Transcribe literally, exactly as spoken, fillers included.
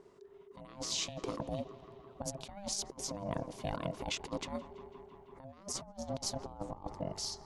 As she told me, was a curious specimen of the feline fish creature, who was a resident of the world walks.